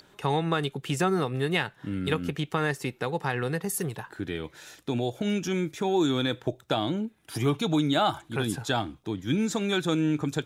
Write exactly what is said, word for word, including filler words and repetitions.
경험만 있고 비전은 없느냐 음. 이렇게 비판할 수 있다고 반론을 했습니다. 그래요. 또 뭐 홍준표 의원의 복당 두려울 게 뭐 있냐 이런 그렇죠. 입장. 또 윤석열 전 검찰